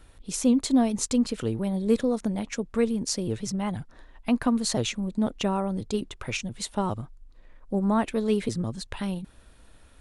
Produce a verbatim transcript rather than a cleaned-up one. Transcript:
He seemed to know instinctively when a little of the natural brilliancy of his manner and conversation would not jar on the deep depression of his father, or might relieve his mother's pain.